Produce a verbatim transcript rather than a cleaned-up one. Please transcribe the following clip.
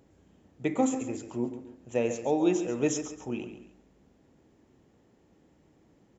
Because it is group, there is always a risk pooling.